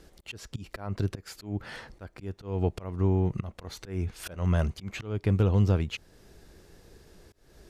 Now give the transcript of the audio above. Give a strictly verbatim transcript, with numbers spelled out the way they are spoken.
českých country textů, tak je to opravdu naprostý fenomén. Tím člověkem byl Honza Víč.